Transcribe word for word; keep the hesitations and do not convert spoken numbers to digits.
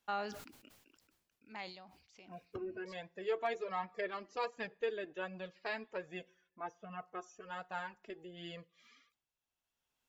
Uh, meglio, sì. Assolutamente. Io poi sono anche, non so se te leggendo il fantasy, ma sono appassionata anche di